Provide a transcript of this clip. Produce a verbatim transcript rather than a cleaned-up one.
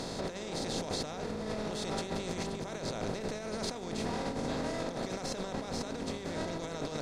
tem se esforçado no sentido de investir em várias áreas, dentre elas a saúde. Porque na semana passada eu tive com o governador